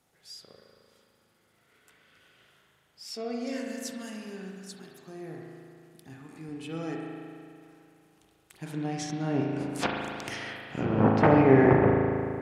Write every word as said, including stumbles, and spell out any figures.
So, so yeah, that's my uh, that's my player. I hope you enjoyed. Have a nice night. Uh, tell your